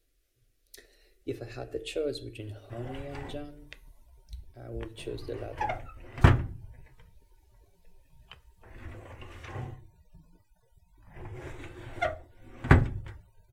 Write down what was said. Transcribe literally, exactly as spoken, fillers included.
If I had the choice between honey and jam, I would choose the latter.